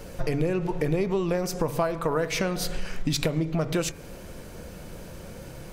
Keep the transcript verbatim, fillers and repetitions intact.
Enable, enable lens profile corrections, iskamic Mateos.